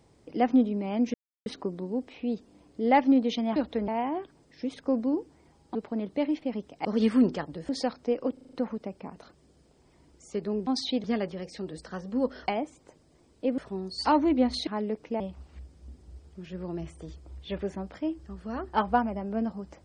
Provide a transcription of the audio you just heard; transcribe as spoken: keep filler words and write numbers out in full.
l'avenue du Maine jusqu'au bout, puis l'avenue du Général jusqu'au bout. Vous prenez le périphérique. Auriez-vous une carte de... Vous sortez autoroute A quatre. C'est donc ensuite bien la direction de Strasbourg, Est, et vous France. Ah oui, bien sûr, à Leclerc. Je vous remercie. Je vous en prie. Au revoir. Au revoir, madame. Bonne route.